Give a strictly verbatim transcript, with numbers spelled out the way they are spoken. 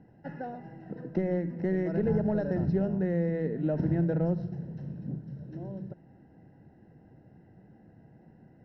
¿Qué, qué, ¿Qué le llamó la atención de la opinión de Ross?